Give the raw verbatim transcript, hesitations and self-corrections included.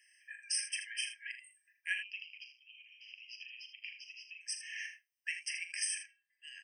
the situation, right? I don't think you can follow it all these days because these things, they take so much